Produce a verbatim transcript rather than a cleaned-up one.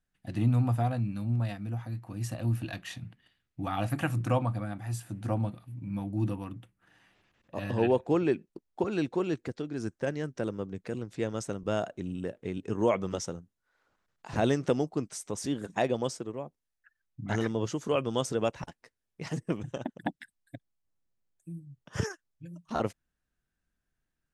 قادرين ان هم فعلا ان هم يعملوا حاجه كويسه قوي في الاكشن. وعلى فكره في الدراما كمان، بحس في الدراما موجوده برضو. آه، هو كل ال... كل ال... كل الكاتيجوريز التانية انت لما بنتكلم فيها مثلا بقى ال... ال... الرعب مثلا، هل انت ممكن تستصيغ حاجة مصري رعب؟ انا معاك. لما بشوف رعب مصري بضحك يعني. حرف.